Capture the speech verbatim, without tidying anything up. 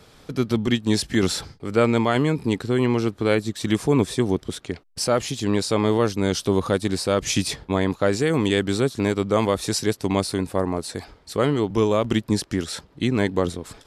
Это Бритни Спирс. В данный момент никто не может подойти к телефону, все в отпуске. Сообщите мне самое важное, что вы хотели сообщить моим хозяевам, я обязательно это дам во все средства массовой информации. С вами была Бритни Спирс и Найк Борзов.